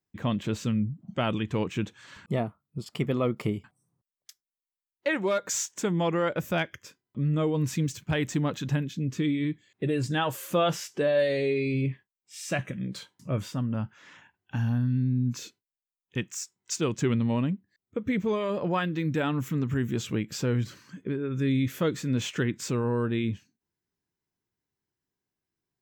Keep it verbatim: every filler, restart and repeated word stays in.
conscious and badly tortured. Yeah, just keep it low key. It works to moderate effect. No one seems to pay too much attention to you. It is now first day second of Sumner, and it's still two in the morning. But people are winding down from the previous week, so the folks in the streets are already